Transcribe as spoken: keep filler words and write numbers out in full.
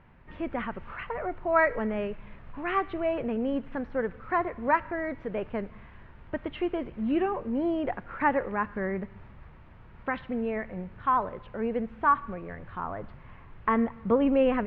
kid to have a credit report when they graduate, and they need some sort of credit record so they can, but the truth is you don't need a credit record freshman year in college or even sophomore year in college. And believe me,